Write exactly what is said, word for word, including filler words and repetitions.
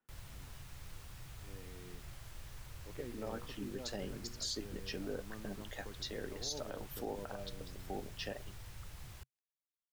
It largely retains the signature look and cafeteria style format of the former chain.